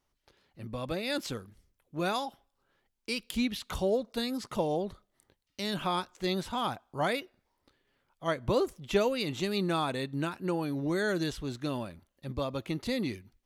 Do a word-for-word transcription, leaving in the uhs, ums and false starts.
And Bubba answered, well, it keeps cold things cold and hot things hot, right? All right, both Joey and Jimmy nodded, not knowing where this was going. And Bubba continued,